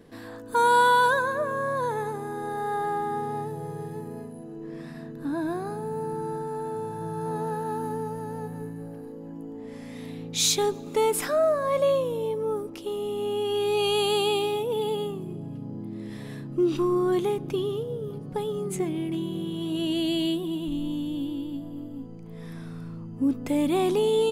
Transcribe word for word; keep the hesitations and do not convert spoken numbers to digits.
शब्द झाले मुखी बोलती पैंजणे उतरली